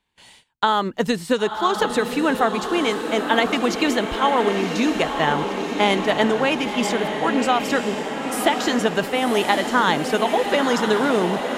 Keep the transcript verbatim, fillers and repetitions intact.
Um, so the close-ups are few and far between, and, and, and I think which gives them power when you do get them, and uh, and the way that he sort of cordons off certain sections of the family at a time. So the whole family's in the room,